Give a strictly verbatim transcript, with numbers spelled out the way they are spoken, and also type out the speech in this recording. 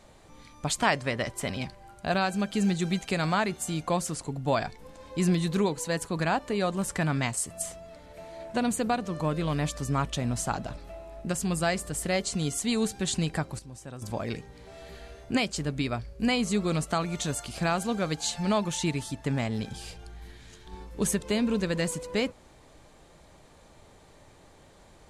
Pa šta je dve decenije? Razmak između bitke na Marici i Kosovskog boja, između drugog svjetskog rata i odlaska na mesec. Da nam se bar dogodilo nešto značajno sada. Da smo zaista srećni i svi uspešni kako smo se razdvojili. Neće da biva, ne iz jugonostalgičarskih razloga, već mnogo širih i temeljnijih. U septembru devedeset pete